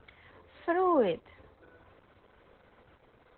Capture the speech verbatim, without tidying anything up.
fruit